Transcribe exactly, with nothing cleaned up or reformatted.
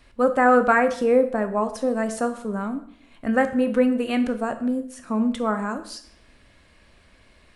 Wilt thou abide here by Walter thyself alone, and let me bring the imp of Upmeads home to our house?"